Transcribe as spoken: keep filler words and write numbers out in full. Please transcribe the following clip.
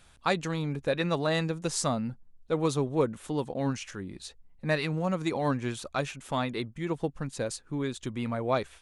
I dreamed that in the land of the sun there was a wood full of orange trees, and that in one of the oranges I should find a beautiful princess who is to be my wife.